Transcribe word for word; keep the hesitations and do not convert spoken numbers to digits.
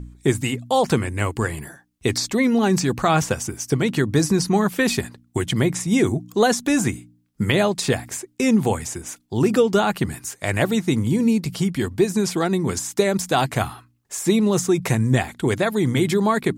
is the ultimate no-brainer. It streamlines your processes to make your business more efficient, which makes you less busy. Mail checks, invoices, legal documents, and everything you need to keep your business running with Stamps dot com. Seamlessly connect with every major marketplace